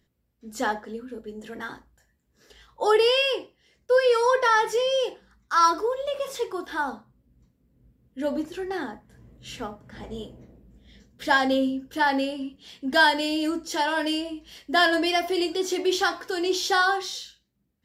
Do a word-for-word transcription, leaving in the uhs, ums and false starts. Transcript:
জাগলেও রবীন্দ্রনাথ। ওরে তুই ওঠ আজি, আগুন লেগেছে কোথাও। রবীন্দ্রনাথ সবখানে, প্রাণে প্রাণে, গানে উচ্চারণে দানবেরা ফেলিতেছে বিষাক্ত নিঃশ্বাস।